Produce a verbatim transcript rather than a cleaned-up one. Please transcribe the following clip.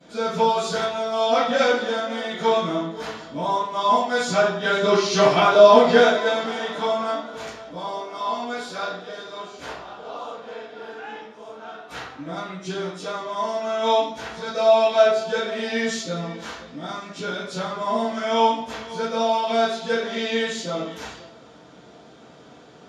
فاسنا گریه میکنم با نام سید الشهدا گریه میکنم با نام سید الشهدا گریه میکنم من که تمام عمر صداقت گریستم من که تمام عمر صداقت گریستم